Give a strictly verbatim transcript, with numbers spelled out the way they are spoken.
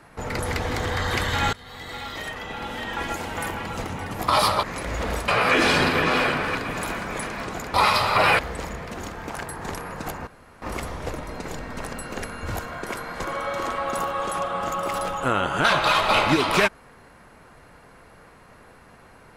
Uh-huh. You can